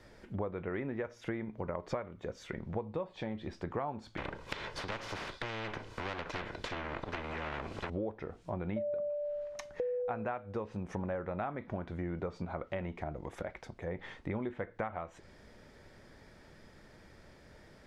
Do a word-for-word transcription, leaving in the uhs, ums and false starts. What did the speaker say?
whether they're in the jet stream or they're outside of the jet stream. What does change is the ground speed. So that's the speed relative to the, um, the water underneath them. And that doesn't, from an aerodynamic point of view, doesn't have any kind of effect, okay? The only effect that has